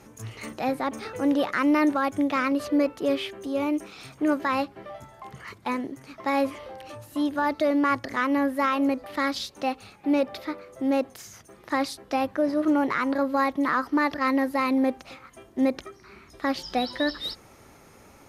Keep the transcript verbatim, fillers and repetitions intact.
Deshalb, und die anderen wollten gar nicht mit ihr spielen, nur weil, ähm, weil sie wollte immer dran sein mit, Verste mit, mit Verstecke suchen und andere wollten auch mal dran sein mit, mit Verstecke.